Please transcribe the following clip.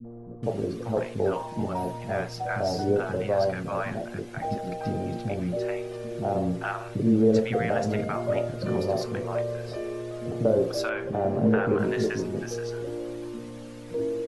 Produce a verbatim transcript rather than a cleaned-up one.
Probably, probably not worth as, as uh, years go by and effective continue to be maintained. Um, um, to be realistic about maintenance costs or something like this. So, um, and this isn't this isn't